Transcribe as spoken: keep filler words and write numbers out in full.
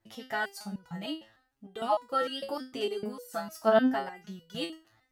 लेखेका छन् भने डब गरिएको तेलुगु संस्करणका लागि गीत